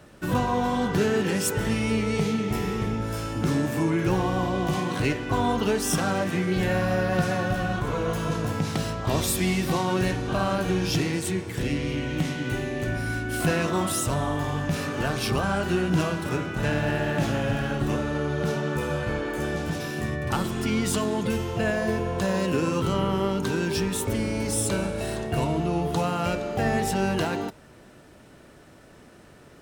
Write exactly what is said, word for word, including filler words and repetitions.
Vent de l'esprit, nous voulons répandre sa lumière en suivant les pas de Jésus-Christ, faire ensemble la joie de notre Père. Artisans de paix, pèlerins de justice, quand nos voix apaisent la